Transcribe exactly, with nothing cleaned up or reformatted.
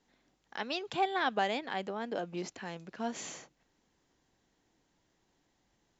I mean can lah but then I don't want to abuse time because